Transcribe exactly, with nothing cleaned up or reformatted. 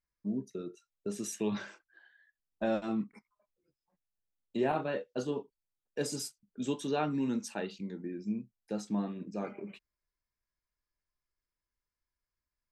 mutet. Das ist so, ähm, ja, weil, also es ist sozusagen nur ein Zeichen gewesen, dass man sagt, okay,